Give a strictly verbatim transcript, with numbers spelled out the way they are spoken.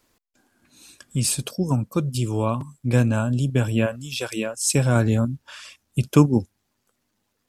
Il se trouve en Côte d'Ivoire, Ghana, Liberia, Nigeria, Sierra Leone et Togo.